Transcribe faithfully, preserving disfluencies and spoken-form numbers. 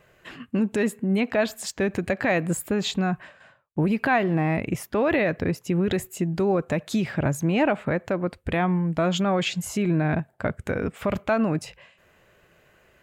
Ну, то есть мне кажется, что это такая достаточно уникальная история, то есть и вырасти до таких размеров, это вот прям должно очень сильно как-то фартануть.